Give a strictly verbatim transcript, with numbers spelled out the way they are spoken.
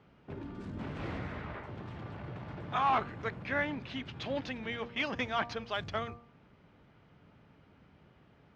Ah, oh, the game keeps taunting me with healing items I don't